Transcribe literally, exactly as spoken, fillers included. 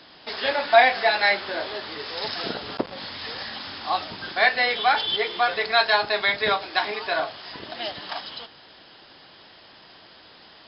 बैठ जाना इस तरह। और बैठे एक बार एक बार देखना चाहते हैं, बैठे अपनी दाहिनी तरफ।